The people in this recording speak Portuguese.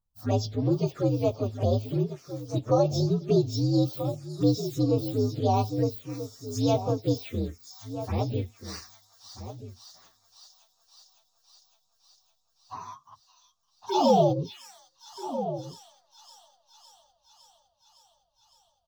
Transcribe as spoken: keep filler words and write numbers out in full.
Mas tipo, muitas coisas acontecem que pode impedir esse destino, assim, entre aspas, de acontecer, sabe? Sabe? É.